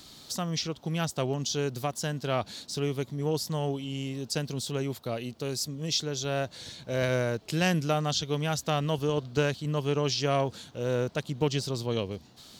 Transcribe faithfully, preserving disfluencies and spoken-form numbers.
W samym środku miasta łączy dwa centra, Sulejówek Miłosną i centrum Sulejówka i to jest, myślę, że e, tlen dla naszego miasta, nowy oddech i nowy rozdział, e, taki bodziec rozwojowy.